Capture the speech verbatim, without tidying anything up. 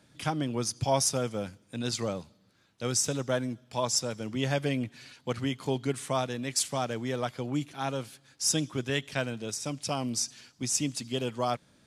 coming was Passover in Israel. They were celebrating Passover. And we're having what we call Good Friday next Friday. We are like a week out of sync with their calendar. Sometimes we seem to get it right.